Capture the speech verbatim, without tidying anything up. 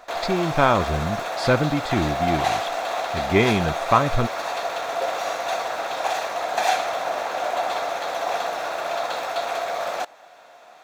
fifteen thousand seventy-two views, a gain of five hundred.